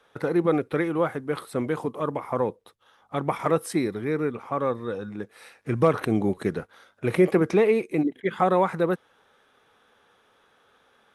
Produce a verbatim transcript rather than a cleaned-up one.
تقريبا الطريق الواحد بياخد كان بياخد اربع حارات، اربع حارات سير غير الحاره ال- ال- الباركنج وكده. لكن انت بتلاقي ان في حاره واحده بس